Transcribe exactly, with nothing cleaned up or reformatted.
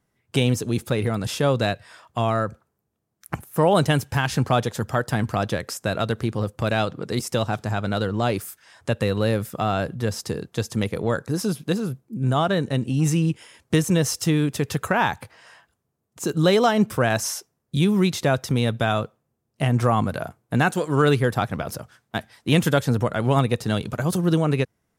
games that we've played here on the show that are, for all intents, passion projects or part-time projects that other people have put out, but they still have to have another life that they live uh, just to just to make it work. This is this is not an, an easy business to to to crack. So Leyline Press, you reached out to me about Andromeda, and that's what we're really here talking about. So I, the introduction is important. I want to get to know you, but I also really wanted to get